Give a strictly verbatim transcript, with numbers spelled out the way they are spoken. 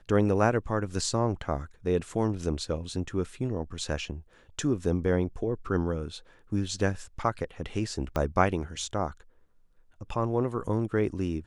During the latter part of the song talk, they had formed themselves into a funeral procession, two of them bearing poor Primrose, whose death Pocket had hastened by biting her stalk. Upon one of her own great leaves,